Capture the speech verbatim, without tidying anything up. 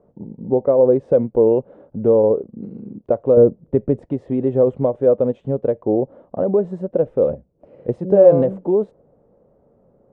vokálový sample do takhle typicky Swedish House Mafia tanečního tracku, anebo jestli se trefili. Jestli to no. je nevkus,